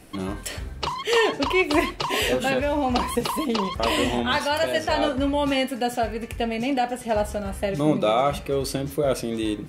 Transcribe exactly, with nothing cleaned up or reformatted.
Não. O que que vai ver um romance assim? Um romance Agora você tá no, no momento da sua vida que também nem dá pra se relacionar sério com Não dá, né? Acho que eu sempre fui assim de